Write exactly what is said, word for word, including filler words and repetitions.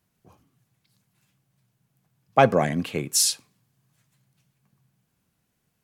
by Brian Cates.